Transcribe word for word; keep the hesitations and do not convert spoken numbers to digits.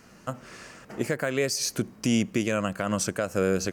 Είχα καλή αίσθηση του τι πήγαινα να κάνω σε κάθε, σε